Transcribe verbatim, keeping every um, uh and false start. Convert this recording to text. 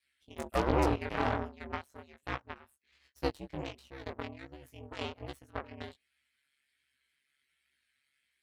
you know, go into your bone, your muscle, your fat mass, so that you can make sure that when you're losing weight, and this is what we measure